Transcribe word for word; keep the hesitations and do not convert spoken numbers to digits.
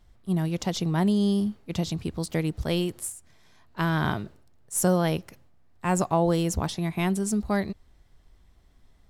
you know, you're touching money, you're touching people's dirty plates. Um, so like, as always, washing your hands is important.